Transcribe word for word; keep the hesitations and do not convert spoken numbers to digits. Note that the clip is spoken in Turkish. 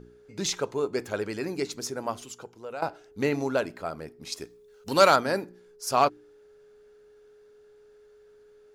Dış kapı ve talebelerin geçmesine mahsus kapılara memurlar ikame etmişti. Buna rağmen saat